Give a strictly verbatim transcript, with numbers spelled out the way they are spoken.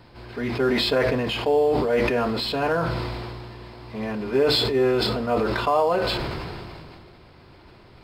three thirty-second inch hole right down the center. And this is another collet.